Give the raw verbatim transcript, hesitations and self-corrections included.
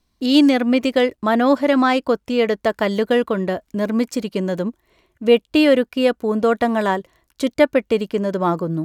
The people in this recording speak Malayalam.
ഈ നിർമ്മിതികൾ മനോഹരമായി കൊത്തിയെടുത്ത കല്ലുകൾകൊണ്ട് നിർമ്മിച്ചിരിക്കുന്നതും വെട്ടിയൊരുക്കിയ പൂന്തോട്ടങ്ങളാൽ ചുറ്റപ്പെട്ടിരിക്കുന്നതുമാകുന്നു.